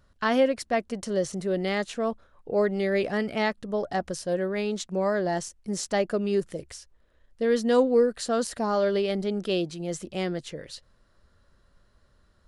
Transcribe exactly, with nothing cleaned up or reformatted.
I had expected to listen to a natural, ordinary, unactable episode arranged more or less in stichomuthics. There is no work so scholarly and engaging as the Amateurs.